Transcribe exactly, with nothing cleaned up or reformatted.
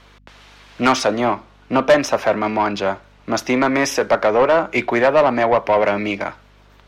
No, senyor, no pense fer-me monja. M'estima més ser pecadora i cuidar de la meua pobra amiga.